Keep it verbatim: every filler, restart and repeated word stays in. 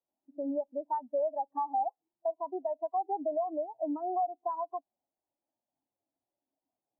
चाहिए अपने साथ जोड़ रखा है। पर सभी दर्शकों के दिलों में उमंग और उत्साह को